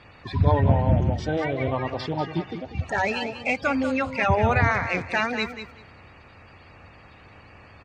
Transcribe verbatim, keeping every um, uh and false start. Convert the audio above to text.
Visitado la, la sede de la natación artística. Ahí, estos niños que ahora están